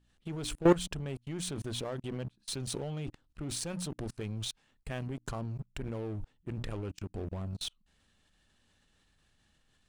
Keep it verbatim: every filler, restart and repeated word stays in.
He was forced to make use of this argument, since only through sensible things can we come to know intelligible ones.